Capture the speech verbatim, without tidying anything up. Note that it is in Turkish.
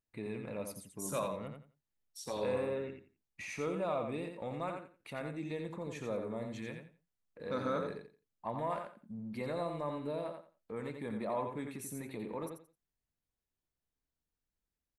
ederim Erasmus Sağ ol. programını. Sağ ol abi. Ee, Şöyle abi, onlar kendi dillerini konuşuyorlardı bence. Hı Ee, hı. Ama genel anlamda örnek veriyorum bir Avrupa ülkesindeki orası